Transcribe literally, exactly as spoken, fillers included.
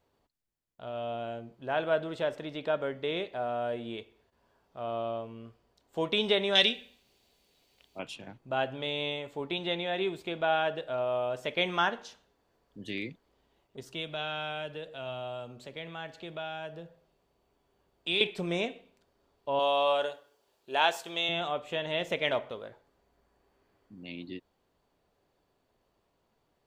लाल बहादुर शास्त्री जी का बर्थडे ये फोर्टीन जनवरी। अच्छा। बाद में फोर्टीन जनवरी, उसके बाद सेकेंड मार्च जी, इसके बाद सेकेंड मार्च के बाद एट्थ में, और लास्ट में ऑप्शन है सेकेंड अक्टूबर। नहीं जी,